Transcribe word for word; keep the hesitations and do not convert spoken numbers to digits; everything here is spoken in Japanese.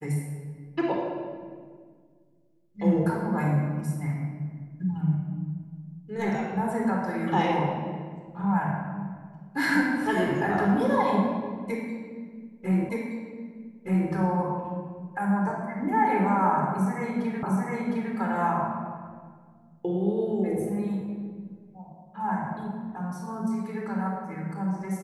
です。結構、ね、過去がいいですね。うん。で、なんか、なぜかというはい。と、はい。なぜですか？えっと、未来って、えっと、えっと、あの、だって未来はいずれ行けるから、おー。別に、もうはい、いい、あの、そのうち行けるかなっていう感じです。